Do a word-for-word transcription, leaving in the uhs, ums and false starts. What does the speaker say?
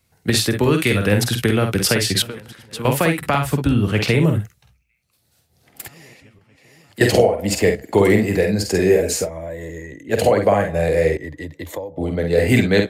Hvis det både gælder danske spillere og bet tre seks fem. Så hvorfor ikke bare forbyde reklamerne? Jeg tror, at vi skal gå ind et andet sted. Altså, øh, jeg tror ikke vejen er et, et, et forbud, men jeg er helt med